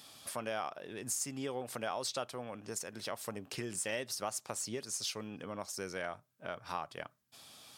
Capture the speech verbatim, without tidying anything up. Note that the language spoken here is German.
Von der Inszenierung, von der Ausstattung und letztendlich auch von dem Kill selbst, was passiert, ist es schon immer noch sehr, sehr äh, hart, ja.